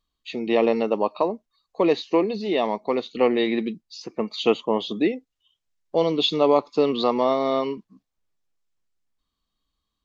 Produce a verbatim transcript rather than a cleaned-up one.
Şimdi diğerlerine de bakalım. Kolesterolünüz iyi ama kolesterolle ilgili bir sıkıntı söz konusu değil. Onun dışında baktığım zaman